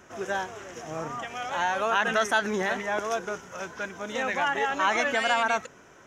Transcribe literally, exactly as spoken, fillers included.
और आठ दस आदमी है। आगे कैमरा हमारा